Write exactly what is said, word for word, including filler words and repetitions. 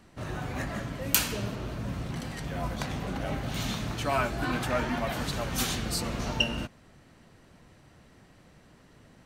Yeah, I'm trying. I'm gonna try to do my first competition this summer.